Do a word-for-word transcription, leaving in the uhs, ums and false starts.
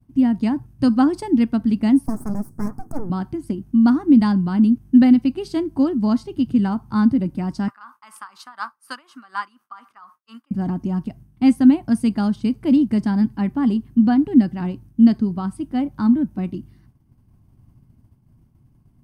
दिया गया तो बहुजन रिपब्लिकन सोशलिस्ट पार्टी के माध्यम से महामिनाल माइनिंग बेनिफिकेशन कोल वॉशरी के खिलाफ आंदोलन किया जाएगा। ऐसा इशारा सुरेश मल्लारी पाइकराव इनके द्वारा दिया गया। इस समय उसे गाँव शेतकरी गजानन अड़पाले, बंडू नगराळे, नथु वासीकर, अमृत पट्टी